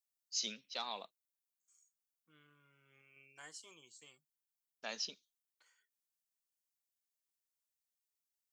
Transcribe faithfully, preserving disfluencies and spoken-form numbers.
行，想好了。嗯，男性女性？男性。